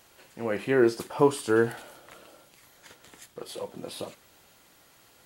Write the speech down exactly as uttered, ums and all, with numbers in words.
Anyway, here is the poster. Let's open this up.